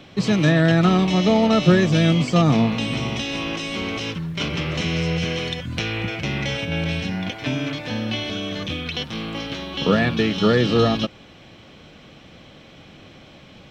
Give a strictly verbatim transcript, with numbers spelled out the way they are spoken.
There and I'm gonna praise him some. Randy Grazer on the